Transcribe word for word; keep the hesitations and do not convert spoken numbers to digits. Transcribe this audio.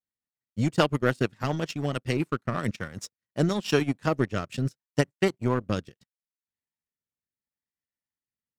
You tell Progressive how much you want to pay for car insurance, and they'll show you coverage options that fit your budget.